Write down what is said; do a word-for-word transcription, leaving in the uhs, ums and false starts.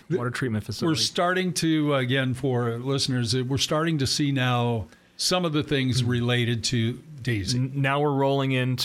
water treatment facility. We're starting to, again, for listeners, we're starting to see now some of the things related to Daisy. Now we're rolling into